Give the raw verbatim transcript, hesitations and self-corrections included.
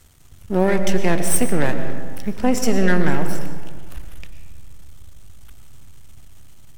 Laura took out a cigarette and placed it in her mouth.